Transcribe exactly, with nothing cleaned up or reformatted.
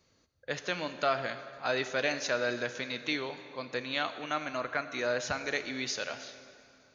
Este montaje, a diferencia del definitivo, contenía una menor cantidad de sangre y vísceras.